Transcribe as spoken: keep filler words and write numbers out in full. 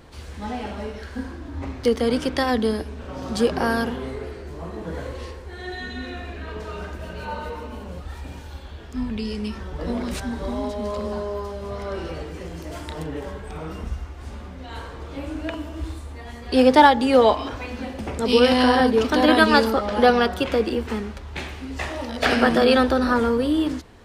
Mana ya boy? Dari tadi kita ada J R. Oh di ini. Kamu sama kamu sama Iya kita radio. Nggak boleh iya, kan radio. Kan tadi udah ngeliat, udah ngeliat kita di event. Siapa tadi nonton Halloween?